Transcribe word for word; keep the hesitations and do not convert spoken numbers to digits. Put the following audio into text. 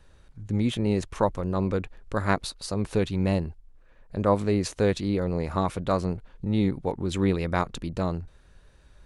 The mutineers proper numbered perhaps some thirty men, and of these thirty only half a dozen knew what was really about to be done.